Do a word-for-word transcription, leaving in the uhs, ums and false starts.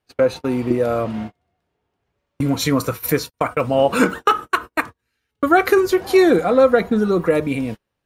especially the um. He wants, she wants to fist fight them all. But raccoons are cute. I love raccoons with little grabby hands.